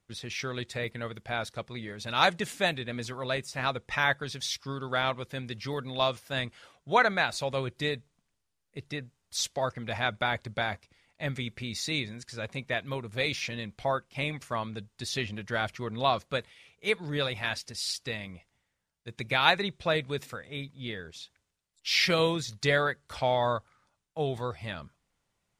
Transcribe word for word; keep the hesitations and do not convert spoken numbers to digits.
has surely taken over the past couple of years. And I've defended him as it relates to how the Packers have screwed around with him, the Jordan Love thing. What a mess, although it did it did spark him to have back-to-back M V P seasons, because I think that motivation in part came from the decision to draft Jordan Love. But it really has to sting that the guy that he played with for eight years chose Derek Carr over him.